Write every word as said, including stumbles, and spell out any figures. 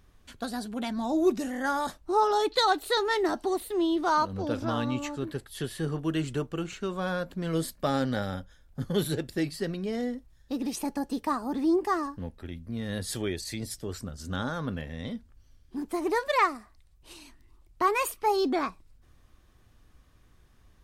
To zas bude moudro. Holejte, ať se mi neposmívá no, no pořád. Tak Máničko, tak co se ho budeš doprošovat, milost pána? Zeptej se mě. I když se to týká Horvínka. No klidně, svoje synstvo snad znám, ne? No tak dobrá. Pane Spejble,